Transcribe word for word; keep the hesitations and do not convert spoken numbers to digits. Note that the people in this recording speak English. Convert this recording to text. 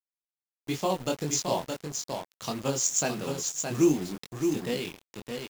Before Birkenstock, Birkenstock, Converse sandals ruled today. today.